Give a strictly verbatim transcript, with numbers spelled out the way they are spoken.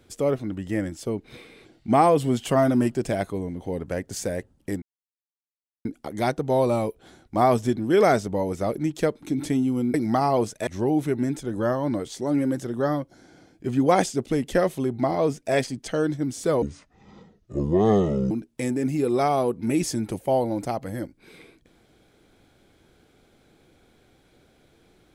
started from the beginning. So Miles was trying to make the tackle on the quarterback, the sack, and got the ball out. Miles didn't realize the ball was out, and he kept continuing. I think Miles drove him into the ground or slung him into the ground. If you watch the play carefully, Miles actually turned himself around, and then he allowed Mason to fall on top of him.